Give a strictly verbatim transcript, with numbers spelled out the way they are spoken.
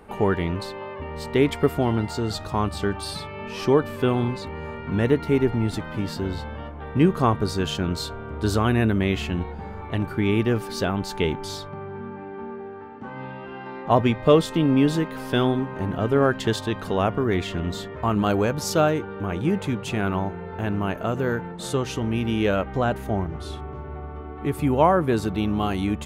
recordings, stage performances, concerts, short films, meditative music pieces, new compositions, design animation, and creative soundscapes. I'll be posting music, film, and other artistic collaborations on my website, my YouTube channel, and my other social media platforms. If you are visiting my YouTube